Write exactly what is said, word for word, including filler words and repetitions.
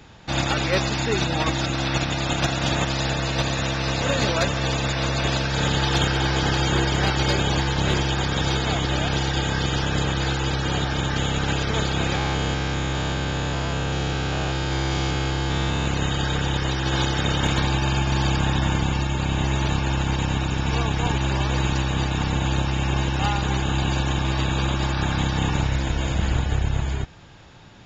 I've yet to see one. But anyway.